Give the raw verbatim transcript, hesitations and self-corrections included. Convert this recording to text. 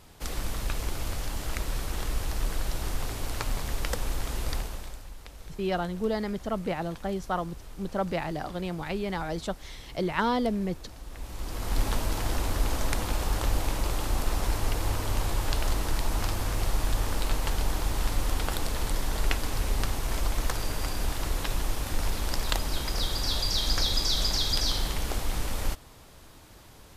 كثيرا يقول أنا متربي على القيصر أو متربي على أغنية معينة أو على شخص. العالم مت